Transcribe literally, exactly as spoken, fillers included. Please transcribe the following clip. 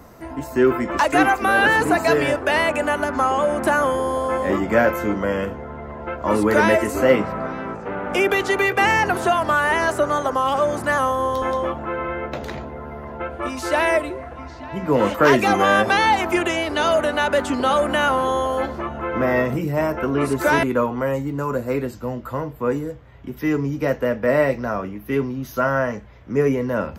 You still feed the streets, I got off my ass, I got me a bag and I left my old town. Hey, you got to, man. Only way to make it safe. E bitch, you be mad, I'm showing my ass on all of my hoes now. He shady. He going crazy, I got man. man. If you didn't know, then I bet you know now. Man, he had to leave the city though, man. You know the haters gonna come for you. You feel me? You got that bag now. You feel me? You signed millionaire.